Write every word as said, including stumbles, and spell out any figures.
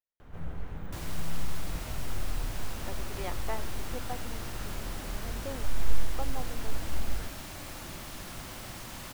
나도 그게 약간 밑에 빠지는 느낌이 있긴 한데 두 번 맞은 건